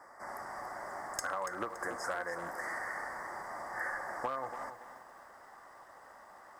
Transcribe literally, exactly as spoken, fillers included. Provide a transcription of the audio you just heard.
how it looked inside, and well,